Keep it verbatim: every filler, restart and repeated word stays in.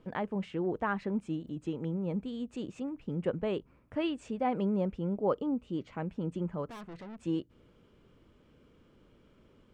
iPhone 十五大升级以及明年第一季新品准备，可以期待明年苹果硬体产品镜头大幅升级。